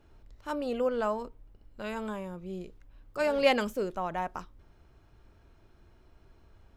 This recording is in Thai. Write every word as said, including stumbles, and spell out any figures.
ถ้ามีรุ่นแล้วแล้วยังไงอะพี่ก็ยังเรียนหนังสือต่อได้ปะ